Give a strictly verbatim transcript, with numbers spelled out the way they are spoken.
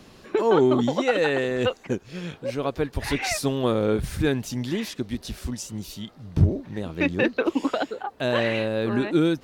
Oh yeah. Je rappelle pour ceux qui sont euh, fluent English que beautiful signifie beau, merveilleux. Voilà. Euh, ouais. Le E